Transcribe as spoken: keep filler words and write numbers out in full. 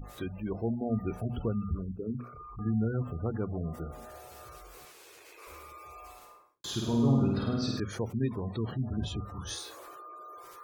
Du roman de Antoine Blondin, L'humeur vagabonde. Cependant, le train s'était formé dans d'horribles secousses.